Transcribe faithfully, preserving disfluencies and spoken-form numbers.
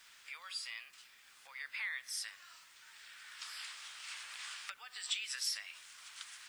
your sin or your parents' sin. But what does Jesus say?